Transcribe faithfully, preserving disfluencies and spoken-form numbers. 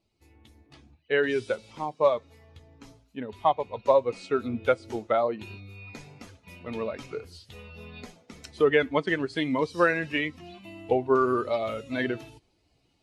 areas that pop up, you know, pop up above a certain decibel value when we're like this. So again, once again, we're seeing most of our energy over uh, negative